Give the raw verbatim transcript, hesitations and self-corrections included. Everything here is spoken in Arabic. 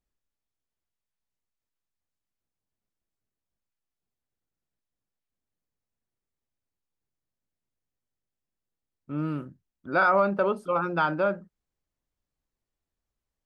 امم لا، هو انت بص، هو عند عندنا